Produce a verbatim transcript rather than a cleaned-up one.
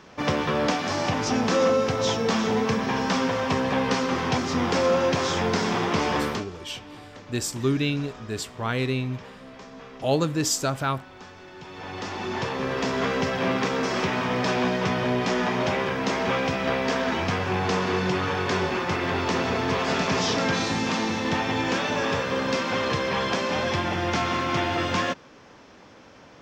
Foolish. This looting, this rioting, all of this stuff out